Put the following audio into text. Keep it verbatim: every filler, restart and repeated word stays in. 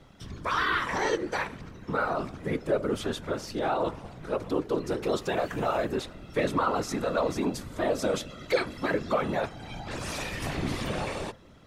Barrenda! Maldita bruxa espacial! Raptou todos aqueles teracnoides! Fez mal a cidadãos indefesos! Que vergonha!